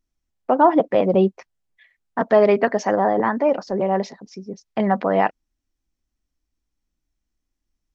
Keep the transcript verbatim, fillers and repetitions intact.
Pongámosle Pedrito, a Pedrito que salga adelante y resolviera los ejercicios. Él no podía